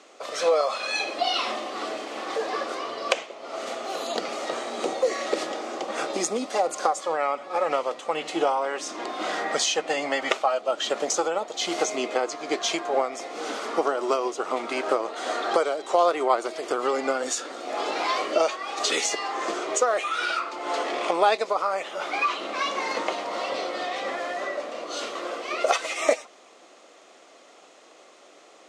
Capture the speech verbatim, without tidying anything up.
As well. These knee pads cost around, I don't know, about twenty-two dollars with shipping, maybe five bucks shipping. So they're not the cheapest knee pads. You can get cheaper ones over at Lowe's or Home Depot. But uh, quality-wise, I think they're really nice. Uh, jeez. Sorry. I'm lagging behind.